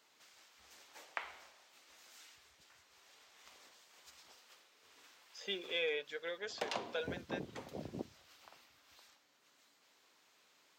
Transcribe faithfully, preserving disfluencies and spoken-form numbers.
Sí, eh, yo creo que soy totalmente